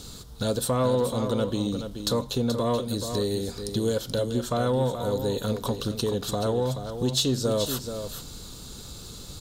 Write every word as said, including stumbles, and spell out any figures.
Now the firewall I'm going to be talking about is the U F W firewall, or the uncomplicated firewall, which is of